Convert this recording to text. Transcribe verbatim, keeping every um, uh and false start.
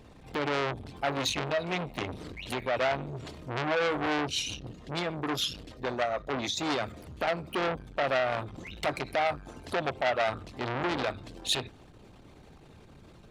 pero adicionalmente llegarán nuevos miembros de la policía, tanto para Caquetá como para el Huila. Se